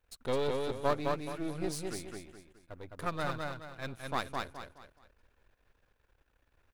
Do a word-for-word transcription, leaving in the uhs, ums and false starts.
Goeth the body through history, a becomer and fighter.